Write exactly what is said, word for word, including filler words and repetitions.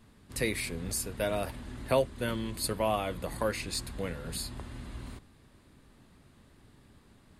adaptations that uh, help them survive the harshest winters.